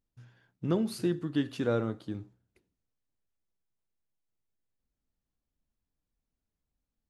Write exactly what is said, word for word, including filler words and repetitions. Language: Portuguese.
Não sei por que que tiraram aquilo.